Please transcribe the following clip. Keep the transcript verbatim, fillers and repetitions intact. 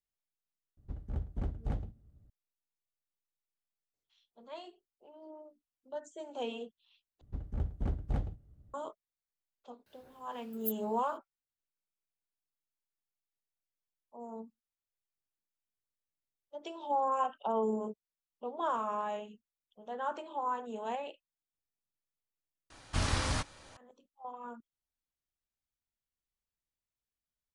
Mình thấy ừm, bên Sinh thì có tập trung hoa là nhiều á. Ừ, nói tiếng Hoa. Ừ, đúng rồi, người ta nói tiếng Hoa nhiều ấy. Anh nói tiếng Hoa.